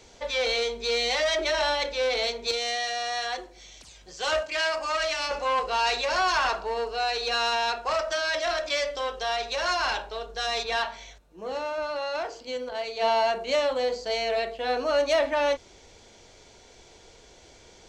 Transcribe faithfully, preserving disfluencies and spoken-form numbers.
Запрягая бугая, бугая, куда люди, туда я, туда я. Масляная, белый сыр, чему не жаль.